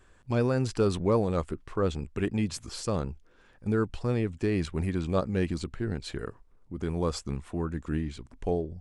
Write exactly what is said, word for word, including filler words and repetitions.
My lens does well enough at present, but it needs the sun, and there are plenty of days when he does not make his appearance here, within less than four degrees of the pole.